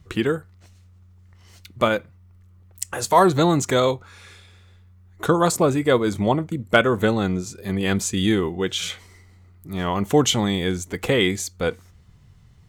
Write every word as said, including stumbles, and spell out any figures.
Peter. But as far as villains go, Kurt Russell as Ego is one of the better villains in the M C U, which, you know, unfortunately is the case, but